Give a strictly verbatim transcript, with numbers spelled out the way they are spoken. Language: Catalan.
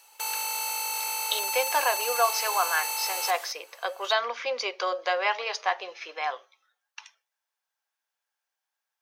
Intenta reviure el seu amant, sense èxit, acusant-lo fins i tot d'haver-li estat infidel.